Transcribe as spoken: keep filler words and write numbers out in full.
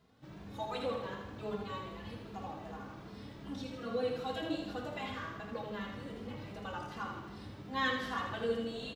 เขาก็โยนนะโยนงานอย่างนั้นให้คุณตลอดเวลามึงคิดดูนะเว้ยเขาจะมีเขาจะไปหาแบบโรงงานที่อื่นที่ไหนใครจะมารับทำงานขาดมาเดือนนี้